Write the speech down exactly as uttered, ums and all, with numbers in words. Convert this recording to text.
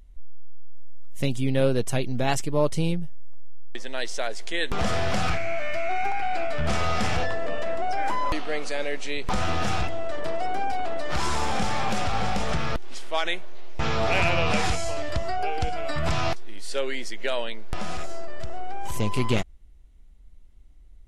Think you know the Titan basketball team? He's a nice-sized kid. He brings energy. He's funny. He's so easygoing. Think again.